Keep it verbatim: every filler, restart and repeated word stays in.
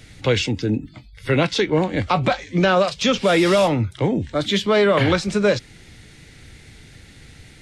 play something frenetic, won't you? I bet. Now, that's just where you're wrong. Oh. That's just where you're wrong. Listen to this.